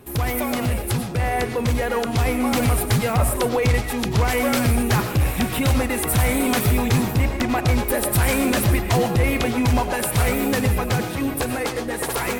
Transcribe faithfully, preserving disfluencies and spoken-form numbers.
Fine, you look too bad for me, I don't mind. You must be a hustler, way that you grind. You kill me this time, I feel you deep in my intestine. I spit all day, but you my best line. And if I got you tonight, then that's fine.